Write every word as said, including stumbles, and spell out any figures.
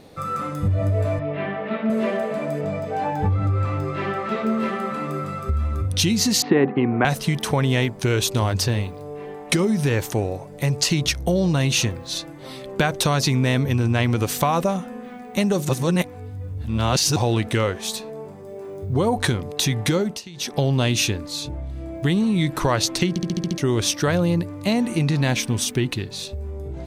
Jesus said in Matthew twenty-eight, verse nineteen, "Go therefore and teach all nations, baptizing them in the name of the Father and of the Son and of the Holy Ghost." Welcome to Go Teach All Nations, bringing you Christ's teaching through Australian and international speakers.